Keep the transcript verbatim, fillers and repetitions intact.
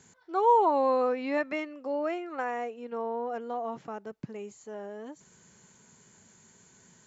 No, you have been going like, you know, a lot of other places.